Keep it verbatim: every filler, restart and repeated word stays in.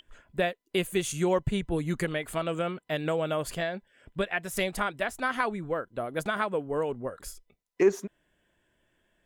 that if it's your people, you can make fun of them and no one else can. But at the same time, that's not how we work, dog. That's not how the world works. It's